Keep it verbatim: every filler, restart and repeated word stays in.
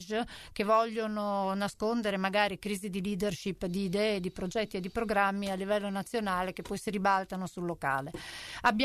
che vogliono nascondere magari crisi di leadership, di idee, di progetti e di programmi a livello nazionale che poi si ribaltano sul locale. Abbiamo